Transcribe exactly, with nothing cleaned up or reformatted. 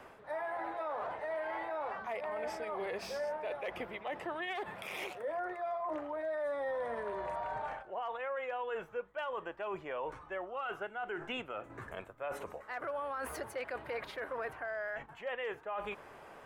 Ariel! Ariel! I honestly wish that that could be my career. Ariel wins! While Ariel is the belle of the dojo, there was another diva at the festival. Everyone wants to take a picture with her. Jen is talking